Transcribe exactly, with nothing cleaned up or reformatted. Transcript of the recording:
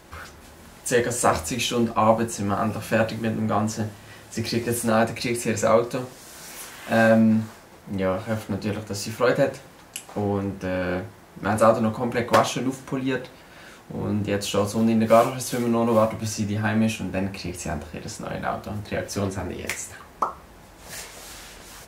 ca. sechzig Stunden Arbeit sind wir endlich fertig mit dem Ganzen. Sie kriegt jetzt nahe, dann kriegt sie ihr Auto. Ähm, ja, ich hoffe natürlich, dass sie Freude hat. Und äh, wir haben das Auto noch komplett gewaschen und aufpoliert. Und jetzt steht es unten in der Garage, jetzt müssen wir nur noch warten, bis sie daheim ist. Und dann kriegt sie endlich ihr neues Auto. Und die Reaktion haben wir jetzt.